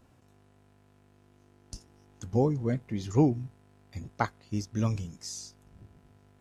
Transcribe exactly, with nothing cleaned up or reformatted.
The boy went to his room and packed his belongings.